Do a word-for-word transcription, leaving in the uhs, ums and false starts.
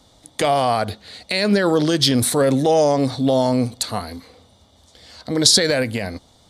God and their religion for a long, long time. I'm going to say that again.